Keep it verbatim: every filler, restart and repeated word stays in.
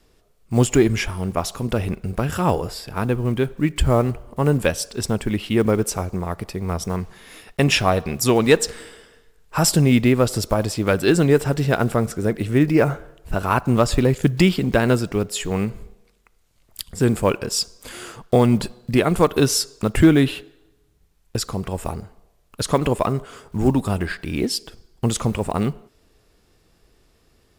musst du eben schauen, was kommt da hinten bei raus. Ja, der berühmte Return on Invest ist natürlich hier bei bezahlten Marketingmaßnahmen entscheidend. So, und jetzt hast du eine Idee, was das beides jeweils ist. Und jetzt hatte ich ja anfangs gesagt, ich will dir verraten, was vielleicht für dich in deiner Situation sinnvoll ist. Und die Antwort ist natürlich, es kommt drauf an. Es kommt drauf an, wo du gerade stehst, und es kommt drauf an,